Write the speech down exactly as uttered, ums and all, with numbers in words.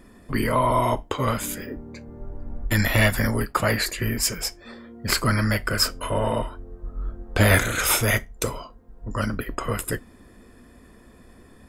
be all perfect in heaven with Christ Jesus. It's going to make us all perfecto. We're going to be perfect.